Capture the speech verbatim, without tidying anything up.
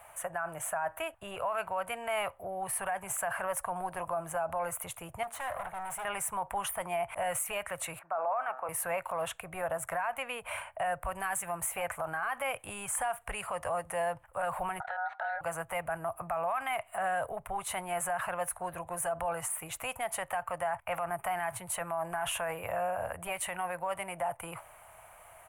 sedamnaest sati i ove godine u suradnji sa Hrvatskom udrugom za bolesti štitnjače organizirali smo puštanje svjetlećih balona koji su ekološki biorazgradivi pod nazivom Svjetlo nade i sav prihod od humanitarnog za te balone upućen je za Hrvatsku udrugu za bolesti štitnjače, tako da evo na taj način ćemo našoj dječjoj nove godini dati